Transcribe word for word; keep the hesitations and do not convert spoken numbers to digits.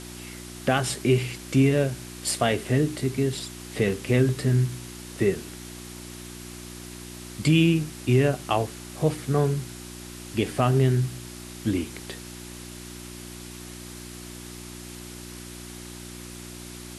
dass ich dir Zweifältiges vergelten will, die ihr auf Hoffnung gefangen liegt.